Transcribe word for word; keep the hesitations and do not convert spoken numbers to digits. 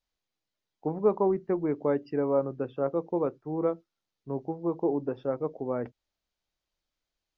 Kuvuga ko witeguye kwakira abantu udashaka ko batura, ni ukuvuga ko udashaka kubakira.